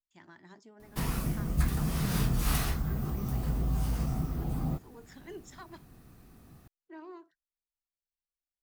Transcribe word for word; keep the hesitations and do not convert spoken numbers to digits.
甜了，然后就用那个水烫，我蹭，你知道吗？然后